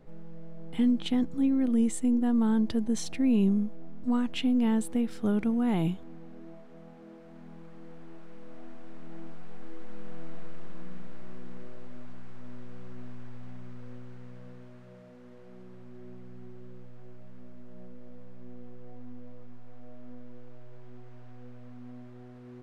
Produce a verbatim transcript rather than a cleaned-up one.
and gently releasing them onto the stream, watching as they float away.